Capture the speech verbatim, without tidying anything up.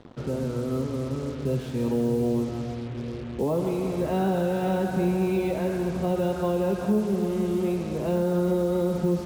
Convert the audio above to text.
تنتشرون ومن آياته أن خلق لكم من أنفسكم